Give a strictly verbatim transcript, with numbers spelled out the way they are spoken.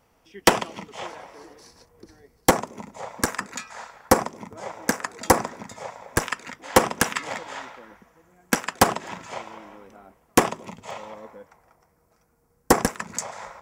Shoot yourself in the foot after it. Oh, okay.